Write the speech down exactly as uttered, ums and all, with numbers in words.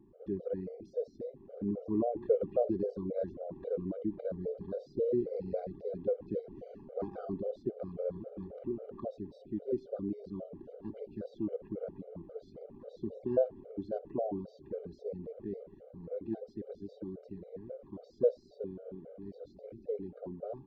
de faire cesser. Nous voulons que l'appliquer des engagements pris par l'intéressé et adopté endossé par le que cette sécurité soit mise en application le plus rapidement possible. Pour ce faire, nous appelons à ce que le C N P regarde ses positions antérieures, qu'on cesse les hostilités et les combats